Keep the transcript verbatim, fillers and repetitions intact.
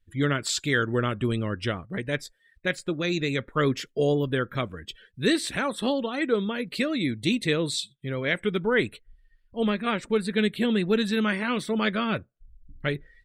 If you're not scared, we're not doing our job, right? That's that's the way they approach all of their coverage. This household item might kill you. Details, you know, after the break. Oh my gosh, what is it going to kill me? What is it in my house? Oh my God, right?